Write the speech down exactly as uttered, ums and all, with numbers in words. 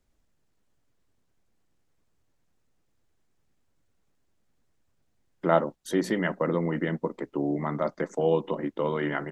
Claro, sí, sí, me acuerdo muy bien porque tú mandaste fotos y todo y a mí